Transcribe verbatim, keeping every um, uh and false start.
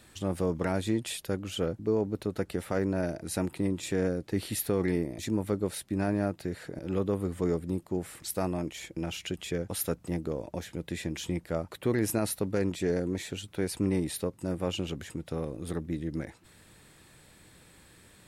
można wyobrazić, także byłoby to takie fajne zamknięcie tej historii zimowego wspinania tych lodowych wojowników, stanąć na szczycie ostatniego ośmiotysięcznika. Który z nas to będzie, myślę, że to jest mniej istotne. Ważne, żebyśmy to zrobili my.